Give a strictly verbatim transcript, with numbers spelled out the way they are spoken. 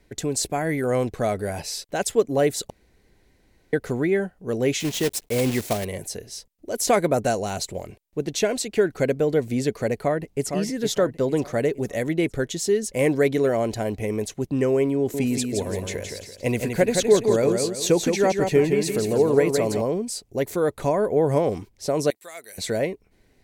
or to inspire your own progress. That's what life's all about. Your career, relationships, and your finances. Let's talk about that last one. With the Chime Secured Credit Builder Visa Credit Card, it's card, easy to start card, building credit with everyday purchases and regular on-time payments with no annual fees, fees or, or interest. interest. And if and your if credit, credit score grows, grows so, so could your opportunities, opportunities for lower rates on loans, like for a car or home. Sounds like progress, right?